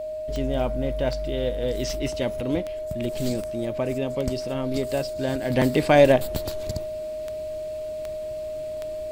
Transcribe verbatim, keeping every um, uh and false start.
चीज़ें आपने टेस्ट इस इस चैप्टर में लिखनी होती हैं। फॉर एग्जांपल जिस तरह हम ये टेस्ट प्लान आइडेंटिफायर है,